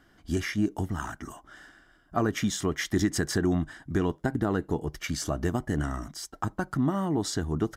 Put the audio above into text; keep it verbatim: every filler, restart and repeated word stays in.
jež ji ovládlo. Ale číslo čtyřicet sedm bylo tak daleko od čísla devatenáct a tak málo se ho dotkl,